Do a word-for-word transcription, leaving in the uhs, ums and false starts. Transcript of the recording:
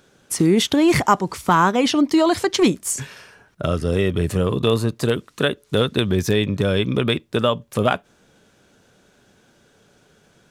Österreich, aber Gefahr ist natürlich für die Schweiz. Also ich bin froh, dass er zurücktritt. Wir sind ja immer miteinander weg.